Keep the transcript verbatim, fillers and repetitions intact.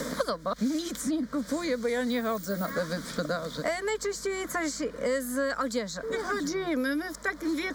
podoba. Nic nie kupuję, bo ja nie chodzę na te wyprzedaże. E, najczęściej coś z odzieży. Nie chodzimy, my w takim wieku